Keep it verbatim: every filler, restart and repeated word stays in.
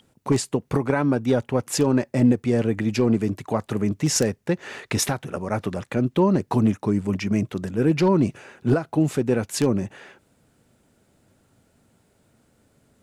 questo programma di attuazione N P R Grigioni ventiquattro ventisette, che è stato elaborato dal Cantone con il coinvolgimento delle regioni, la Confederazione